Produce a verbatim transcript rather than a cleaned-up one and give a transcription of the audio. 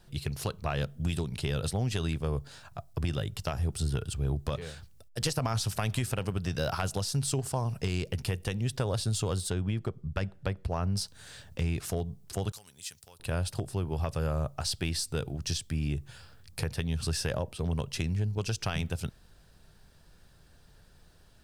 You can flick by it. We don't care. As long as you leave a, a wee like, that helps us out as well. But yeah. just a massive thank you for everybody that has listened so far uh, and continues to listen. So as I say, we've got big, big plans uh, for for the Comic Nation podcast. Hopefully we'll have a, a space that will just be continuously set up, so we're not changing. We're just trying different